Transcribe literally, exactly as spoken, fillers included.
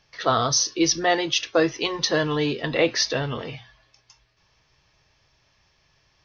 class is managed both internally and externally.